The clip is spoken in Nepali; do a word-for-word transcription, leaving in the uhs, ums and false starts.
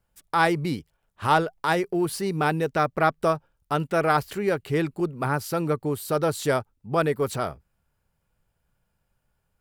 एफआइबी हाल आइओसी मान्यताप्राप्त अन्तर्राष्ट्रिय खेलकुद महासङ्घको सदस्य बनेको छ।